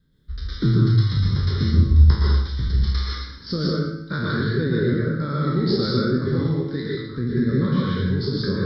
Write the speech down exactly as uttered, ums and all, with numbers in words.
So, uh, there you go. Uh, also, the whole thing, the, the, the nitrogen also got